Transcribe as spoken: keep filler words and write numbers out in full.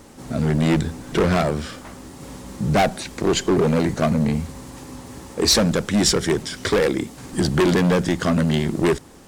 And we need to have that post-colonial economy, a centerpiece of it clearly is building that economy with